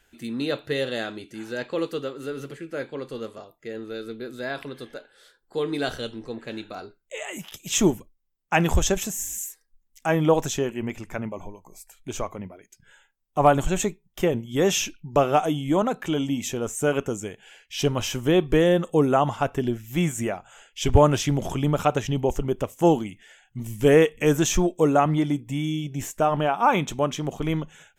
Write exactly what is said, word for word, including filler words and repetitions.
מי הפרא האמיתי, זה הכל אותו דבר, זה, זה פשוט הכל אותו דבר, כן? זה, זה, זה היה יכול להיות אותה, כל מילה אחרת במקום קניבל. שוב, אני חושב ש... אני לא רוצה שיהיה רימייק לקניבל הולוקוסט, לשואה קניבלית. אבל אני חושב שכן, יש ברעיון הכללי של הסרט הזה, שמשווה בין עולם הטלוויזיה, שבו אנשים אוכלים אחד את השני באופן מטאפורי, ואיזשהו עולם ילידי נסתר מהעין, שבו אנשים אוכלים